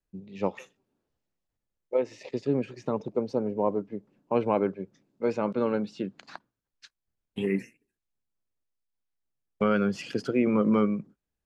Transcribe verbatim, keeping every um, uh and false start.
Genre, ouais, c'est Secret Story, mais je crois que c'était un truc comme ça, mais je me rappelle plus. En vrai, je me rappelle plus. Ouais, c'est un peu dans le même style. Et- Ouais, non, mais Secret Story, moi, moi,